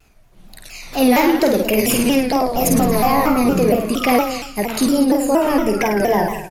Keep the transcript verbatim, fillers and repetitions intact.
El ámbito de crecimiento es moderadamente vertical, adquiriendo formas de candelabro.